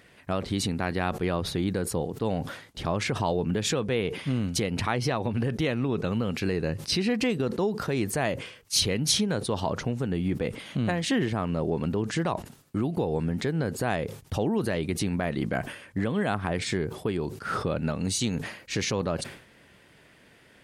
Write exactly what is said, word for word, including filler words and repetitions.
然后提醒大家不要随意的走动，调试好我们的设备，嗯，检查一下我们的电路等等之类的。其实这个都可以在前期呢做好充分的预备。但事实上呢，我们都知道，如果我们真的在投入在一个敬拜里边，仍然还是会有可能性是受到